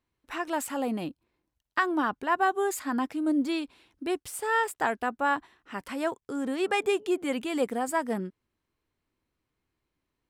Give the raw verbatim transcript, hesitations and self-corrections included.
फाग्ला सालायनाय! आं माब्लाबाबो सानाखैमोन दि बे फिसा स्टार्टआपआ हाथायाव ओरैबायदि गिदिर गेलेग्रा जागोन!